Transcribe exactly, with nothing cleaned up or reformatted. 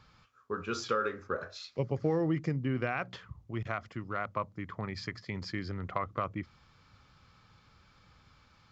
We're just starting fresh. But before we can do that, we have to wrap up the twenty sixteen season and talk about the